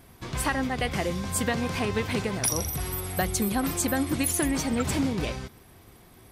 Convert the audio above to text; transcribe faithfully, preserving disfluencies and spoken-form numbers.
사람마다 다른 지방의 타입을 발견하고 맞춤형 지방 흡입 솔루션을 찾는 일.